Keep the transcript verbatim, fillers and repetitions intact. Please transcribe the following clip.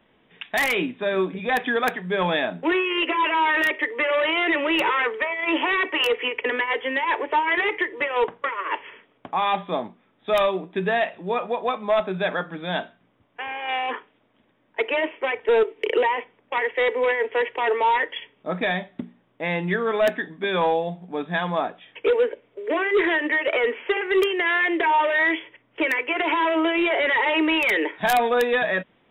Hey, so you got your electric bill in? We got our electric bill in, and we are very happy, if you can imagine that, with our electric bill price. Awesome. So today, what what what month does that represent? Uh, I guess like the last part of February and first part of March. Okay. And your electric bill was how much? It was one hundred seventy-nine dollars. Can I get a hallelujah and an amen? Hallelujah and